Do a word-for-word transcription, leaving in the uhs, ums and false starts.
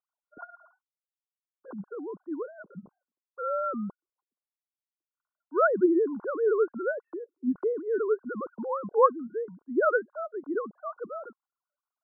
We'll see what happens. Um, right, but you didn't come here to listen to that shit. You came here to listen to much more important things. The other topic, you don't talk about it.